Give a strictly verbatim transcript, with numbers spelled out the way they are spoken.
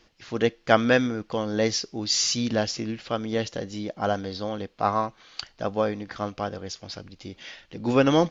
il faudrait quand même qu'on laisse aussi la cellule familiale, c'est-à-dire à la maison, les parents, d'avoir une grande part de responsabilité. Le gouvernement